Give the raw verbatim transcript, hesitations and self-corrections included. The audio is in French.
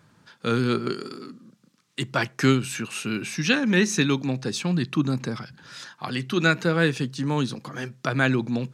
Euh, et pas que sur ce sujet, mais c'est l'augmentation des taux d'intérêt. Alors les taux d'intérêt, effectivement, ils ont quand même pas mal augmenté